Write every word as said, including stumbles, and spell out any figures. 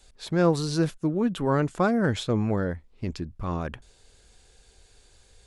"Smells as if the woods were on fire somewhere," hinted Pod.